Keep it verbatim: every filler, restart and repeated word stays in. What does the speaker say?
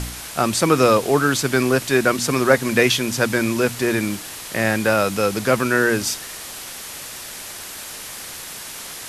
Um, some of the orders have been lifted. Um, some of the recommendations have been lifted, and and uh, the the governor is